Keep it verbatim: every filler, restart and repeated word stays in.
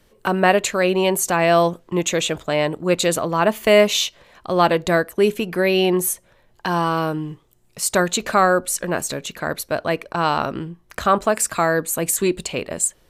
a Mediterranean-style nutrition plan, which is a lot of fish, a lot of dark leafy greens, um, starchy carbs, or not starchy carbs, but like um, complex carbs, like sweet potatoes.